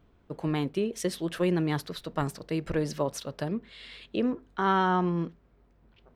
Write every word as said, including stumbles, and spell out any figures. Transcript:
документи се случва и на място в стопанствата и производствата им. А,